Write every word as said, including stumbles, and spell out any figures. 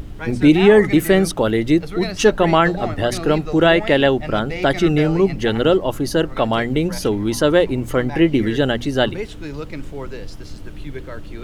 Imperial defence कॉलेजींत उच्च command अभ्यासक्रम पुराय केल्या उपरांत ताची नेमणूक जनरल ऑफिसर कमांडिंग सव्वीसाव्या इन्फंट्री डिव्हिजनाची जाली.